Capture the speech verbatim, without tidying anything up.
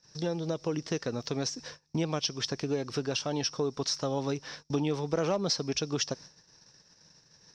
ze względu na politykę. Natomiast nie ma czegoś takiego jak wygaszanie szkoły podstawowej, bo nie wyobrażamy sobie czegoś takiego